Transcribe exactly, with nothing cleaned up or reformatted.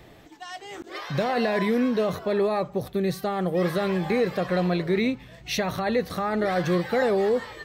دا لاریون د خپلواک پښتونستان غورځنګ ډیر تکړه ملګری شاه خالد خان را جوړ کړی و